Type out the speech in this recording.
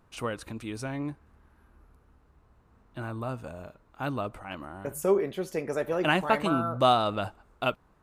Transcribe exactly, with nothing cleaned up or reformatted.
where it's confusing. And I love it. I love Primer. That's so interesting because I feel like and Primer... I fucking love a